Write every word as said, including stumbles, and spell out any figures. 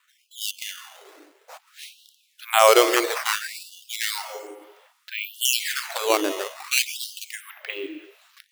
Now I don't mean the one in the